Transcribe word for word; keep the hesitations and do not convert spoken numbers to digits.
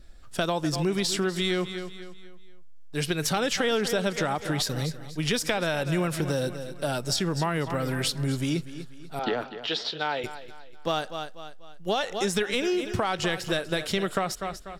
We've had all these movies to review. There's been a ton of trailers that have dropped recently. We just got a new one for the uh, the Super Mario Brothers movie uh, yeah. just tonight. But what is there any project that, that came across